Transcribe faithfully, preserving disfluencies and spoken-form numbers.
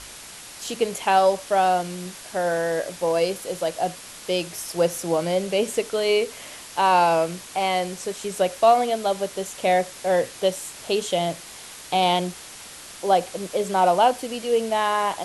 she can tell from her voice is like a big Swiss woman, basically. Um, and so she's like falling in love with this character, or this patient, and like is not allowed to be doing that.